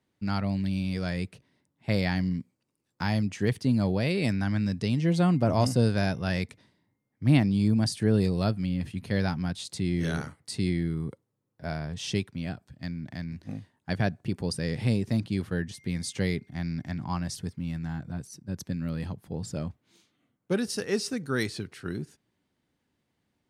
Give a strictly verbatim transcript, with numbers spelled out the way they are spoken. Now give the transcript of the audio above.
not only like, hey, I'm I'm drifting away and I'm in the danger zone, but mm-hmm. also that like, man, you must really love me if you care that much to yeah. to uh, shake me up. And and mm-hmm. I've had people say, hey, thank you for just being straight and, and honest with me, and that that's that's been really helpful. So, but it's it's the grace of truth.